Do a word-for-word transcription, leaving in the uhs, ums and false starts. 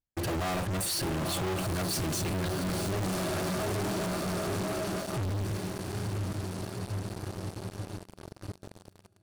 يطلع لك نفس الصوت نفس السنة.